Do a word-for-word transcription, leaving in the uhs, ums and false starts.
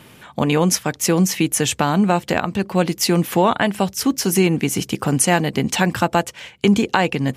Unionsfraktionsvize Spahn warf der Ampelkoalition vor, einfach zuzusehen, wie sich die Konzerne den Tankrabatt in die eigene